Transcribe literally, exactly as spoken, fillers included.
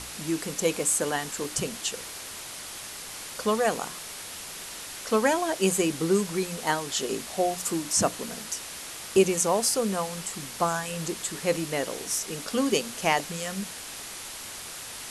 You can take a cilantro tincture. Chlorella. Chlorella is a blue-green algae whole food supplement. It is also known to bind to heavy metals, including cadmium,